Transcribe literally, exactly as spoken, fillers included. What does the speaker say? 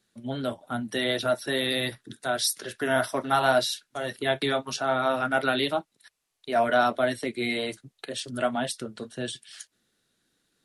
el mundo. Antes, hace las tres primeras jornadas, parecía que íbamos a ganar la Liga y ahora parece que, que es un drama esto. Entonces,